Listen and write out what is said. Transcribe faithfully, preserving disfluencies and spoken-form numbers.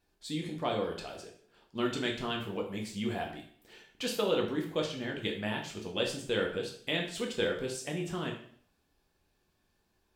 so you can prioritize it. Learn to make time for what makes you happy. Just fill out a brief questionnaire to get matched with a licensed therapist and switch therapists anytime.